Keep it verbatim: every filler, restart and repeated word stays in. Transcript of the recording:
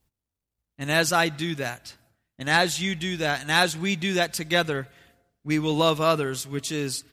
And as I do that, and as you do that, and as we do that together, we will love others, which is